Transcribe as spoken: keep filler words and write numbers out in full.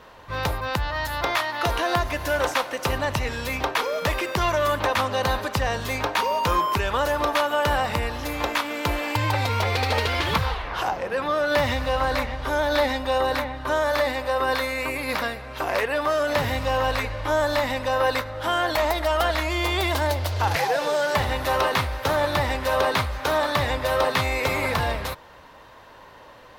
কথা লাগে তোর সতে চেনা ঝিল্লি দেখি তোর ওটা ভঙ্গারা পচালি তো প্রেমরে মু বগড়া হেলি हाय रे मो लहंगा वाली हाँ लहंगा वाली हाँ लहंगा वाली हाय हाय रे मो लहंगा वाली हाँ लहंगा वाली हाँ लहंगा वाली हाय हाय रे मो लहंगा वाली हाँ लहंगा वाली हाँ लहंगा वाली